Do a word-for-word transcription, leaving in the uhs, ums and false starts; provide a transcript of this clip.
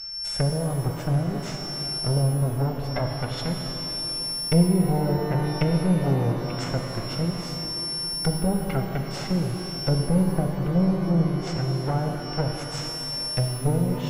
Settle on the trails, along the ropes of the ship, anywhere and everywhere except the chase, the doctor could see that they had blue wings and white breasts, and woolly